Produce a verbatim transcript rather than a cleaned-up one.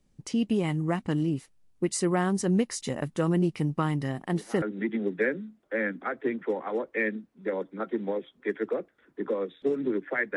T B N wrapper leaf, which surrounds a mixture of Dominican binder and filler. I was meeting with them, and I think for our end, there was nothing much difficult because only the fight